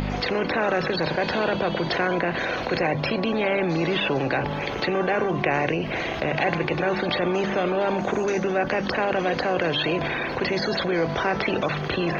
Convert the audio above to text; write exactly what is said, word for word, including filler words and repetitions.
Tinotaura sezvatakautaura pakutanga kuti hatidi nyaya yemhirizhonga, tinoda rugare. uh, Advocate Nelson Chamisa, unova mukuru wedu, vakataura vataurazve kuti isusu we're a party of peace.